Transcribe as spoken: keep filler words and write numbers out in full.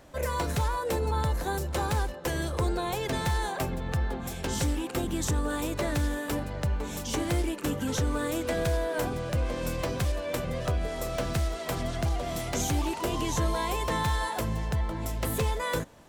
Раханың маған қатты ұнайды. Жүрек неге жылайды, жүрек неге жылайды, жүрек неге жылайды.